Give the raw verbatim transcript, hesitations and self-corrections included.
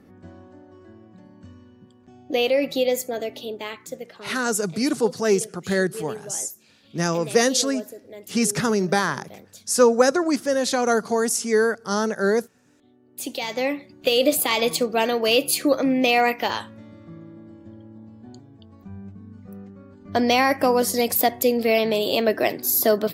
Later, Gita's mother came back to the convent. Has a beautiful place prepared for us. Now, eventually, he's coming back. So whether we finish out our course here on Earth, together, they decided to run away to America. America wasn't accepting very many immigrants, so before